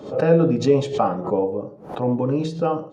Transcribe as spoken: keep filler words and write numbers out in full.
Fratello di James Pankov, trombonista